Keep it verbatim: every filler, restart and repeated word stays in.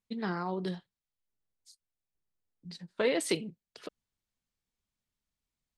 Rinalda. Foi assim.